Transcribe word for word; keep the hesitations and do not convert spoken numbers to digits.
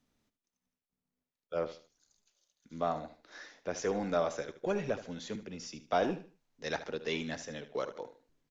A ver, vamos. La segunda va a ser, ¿cuál es la función principal de las proteínas en el cuerpo?